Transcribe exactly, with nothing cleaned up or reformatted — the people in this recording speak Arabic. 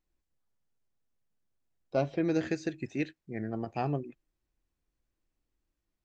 بتاع الفيلم ده خسر كتير يعني لما اتعمل.